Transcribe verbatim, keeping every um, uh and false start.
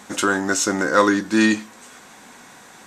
Entering this in the L E D